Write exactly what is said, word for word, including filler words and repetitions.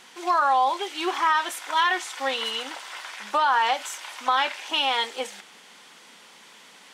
world, you have a splatter screen, but my pan is